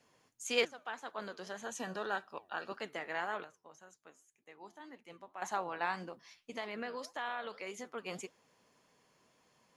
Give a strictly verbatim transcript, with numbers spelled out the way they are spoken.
Sí, eso pasa cuando tú estás haciendo la co- algo que te agrada o las cosas pues que te gustan, el tiempo pasa volando. Y también me gusta lo que dices porque en sí